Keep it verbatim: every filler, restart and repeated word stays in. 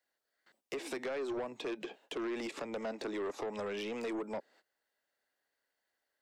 if the guys wanted to really fundamentally reform the regime, they would not